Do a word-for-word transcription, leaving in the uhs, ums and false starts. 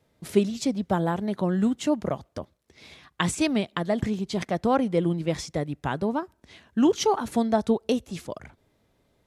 felice di parlarne con Lucio Brotto. Assieme ad altri ricercatori dell'Università di Padova, Lucio ha fondato Etifor.